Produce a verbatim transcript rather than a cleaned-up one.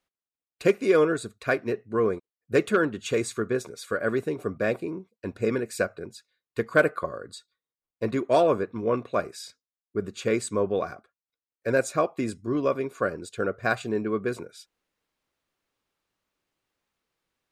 Take the owners of Tight Knit Brewing. They turned to Chase for business for everything from banking and payment acceptance to credit cards, and do all of it in one place with the Chase mobile app. And that's helped these brew-loving friends turn a passion into a business.